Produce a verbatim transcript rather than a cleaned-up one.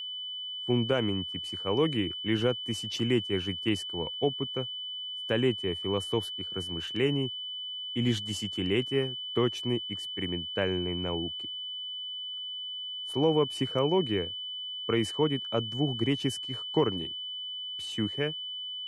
В фундаменте психологии лежат тысячелетия житейского опыта, столетия философских размышлений и лишь десятилетия точной экспериментальной науки. Слово «психология» происходит от двух греческих корней «псюхе»